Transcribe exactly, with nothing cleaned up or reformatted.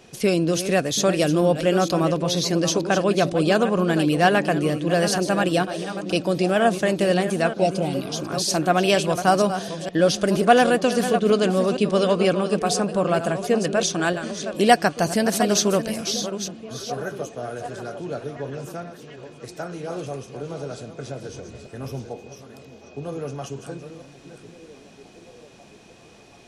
Industria de Soria. El nuevo pleno ha tomado posesión de su cargo y apoyado por unanimidad la candidatura de Santa María, que continuará al frente de la entidad cuatro años más. Santa María ha esbozado los principales retos de futuro del nuevo equipo de gobierno, que pasan por la atracción de personal y la captación de fondos europeos. Los retos para la legislatura que hoy comienzan están ligados a los problemas de las empresas de Soria, que no son pocos. Uno de los más urgentes